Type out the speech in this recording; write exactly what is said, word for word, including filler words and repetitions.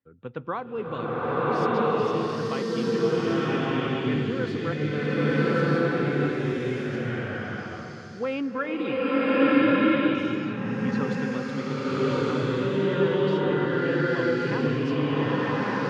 But the Broadway Bug, to bite people. And here are some recommendations. Wayne Brady. He's hosted Let's Make It.